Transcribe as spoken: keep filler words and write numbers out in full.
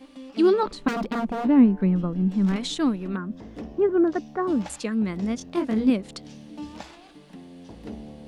You will not find anything very agreeable in him, I assure you, ma'am. He is one of the dullest young men that ever lived.